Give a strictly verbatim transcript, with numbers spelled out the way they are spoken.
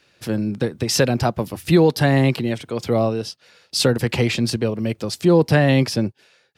and they sit on top of a fuel tank, and you have to go through all this certifications to be able to make those fuel tanks. And